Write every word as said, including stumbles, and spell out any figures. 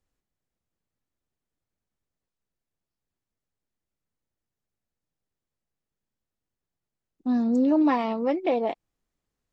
Ừ, nhưng mà vấn đề là